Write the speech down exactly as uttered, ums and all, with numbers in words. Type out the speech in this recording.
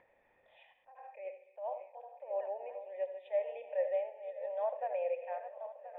Ha scritto otto volumi sugli uccelli presenti in Nord America.